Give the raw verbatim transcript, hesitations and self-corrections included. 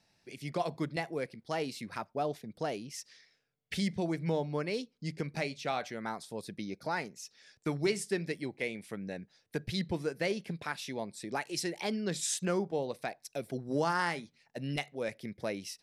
if you've got a good network in place, you have wealth in place, people with more money, you can pay charger amounts for to be your clients. The wisdom that you'll gain from them, the people that they can pass you on to, like it's an endless snowball effect of why a network in place